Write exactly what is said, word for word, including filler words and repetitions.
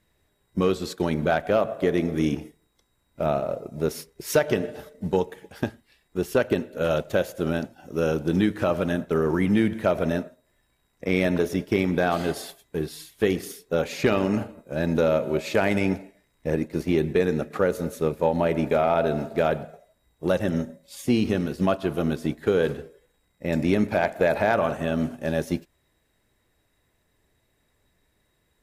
Moses going back up, getting the uh, the second book, the second uh, testament, the, the new covenant, the renewed covenant. And as he came down, his his face uh, shone and uh, was shining because he had been in the presence of Almighty God, and God let him see him as much of him as he could, and the impact that had on him. And as he